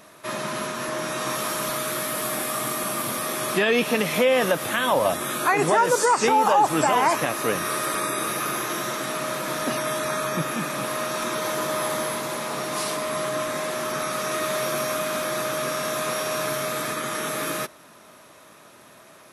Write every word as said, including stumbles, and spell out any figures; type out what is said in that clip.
You know, you can hear the power. I can tell the brush see those off results, there. Catherine.